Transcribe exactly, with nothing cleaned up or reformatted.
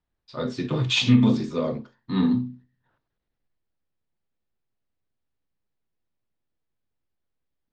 als die Deutschen, muss ich sagen. Mhm.